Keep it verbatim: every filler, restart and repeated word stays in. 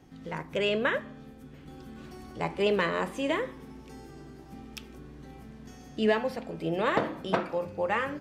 la crema, la crema ácida, y vamos a continuar incorporando